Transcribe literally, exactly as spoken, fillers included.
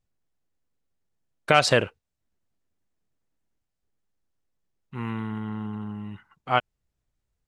Caser. Mm,